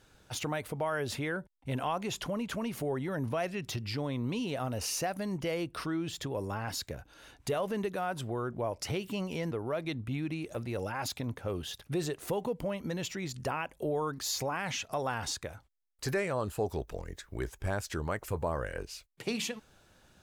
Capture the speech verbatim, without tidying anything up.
Pastor Mike Fabarez is here. In August twenty twenty-four, you're invited to join me on a seven-day cruise to Alaska. Delve into God's Word while taking in the rugged beauty of the Alaskan coast. Visit focal point ministries dot org slash Alaska. Today on Focal Point with Pastor Mike Fabarez. Patient.